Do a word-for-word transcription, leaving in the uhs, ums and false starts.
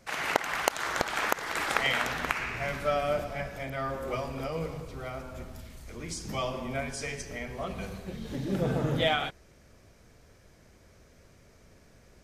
And, have, uh, and are well known throughout, the, at least, well, the United States and London. Yeah.